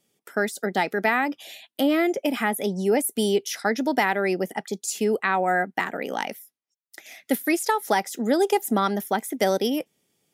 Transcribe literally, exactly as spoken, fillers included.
purse or diaper bag, and it has a U S B chargeable battery with up to two hour battery life. The Freestyle Flex really gives mom the flexibility